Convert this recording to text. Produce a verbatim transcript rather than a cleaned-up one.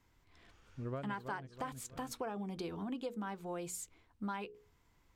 What about, and I thought, that's that's what I want to do. I want to give my voice, my